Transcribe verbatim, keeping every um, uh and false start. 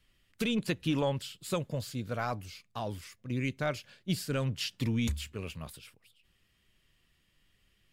trinta quilómetros são considerados alvos prioritários e serão destruídos pelas nossas forças.